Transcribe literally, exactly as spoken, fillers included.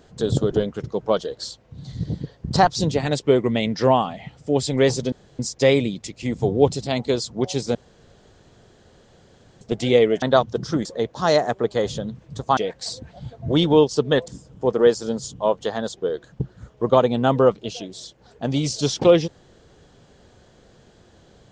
who are doing critical projects. Taps in Johannesburg remain dry, forcing residents daily to queue for water tankers, which is the, the D A find out the truth, a P I A application to find projects we will submit for the residents of Johannesburg regarding a number of issues. And these disclosures